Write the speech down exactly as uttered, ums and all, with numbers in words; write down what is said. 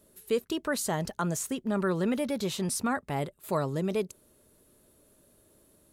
fifty percent on the Sleep Number limited edition smart bed for a limited